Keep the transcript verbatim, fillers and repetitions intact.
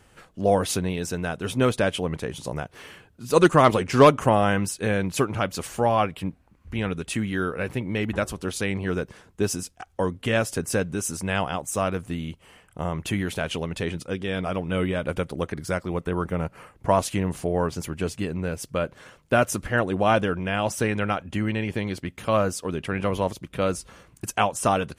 larceny is in that. There's no statute of limitations on that. There's other crimes like drug crimes and certain types of fraud can be under the two-year, and I think maybe that's what they're saying here, that this is, our guest had said this is now outside of the um, two-year statute of limitations. Again, I don't know yet. I'd have to look at exactly what they were going to prosecute him for since we're just getting this, but that's apparently why they're now saying they're not doing anything, is because, or the Attorney General's office, because it's outside of the